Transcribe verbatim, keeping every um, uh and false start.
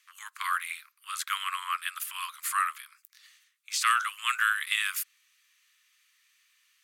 war party was going on in the fog in front of him. He started to wonder if